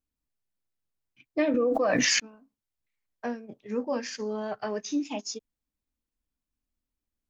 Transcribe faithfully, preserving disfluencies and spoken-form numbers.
那如果说，嗯，如果说，呃，我听起来其